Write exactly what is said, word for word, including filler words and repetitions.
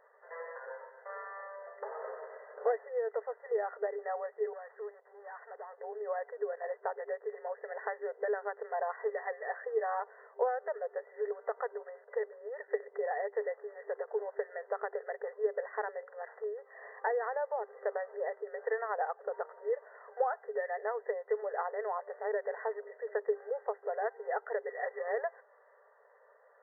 تفاصيل أخبارنا وزير شؤون الدين أحمد عندوم يؤكد أن الاستعدادات لموسم الحج بلغت مراحلها الأخيرة، وتم تسجيل تقدم كبير في القراءات التي ستكون في المنطقة المركزية بالحرم المكي، أي على بعد سبعمائة متر على أقصى تقدير، مؤكدا أنه سيتم الإعلان عن تسعيرة الحج بصفة مفصلة في أقرب الأجال.